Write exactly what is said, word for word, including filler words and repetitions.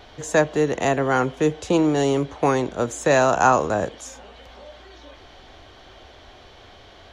accepted at around fifteen million point of sale outlets.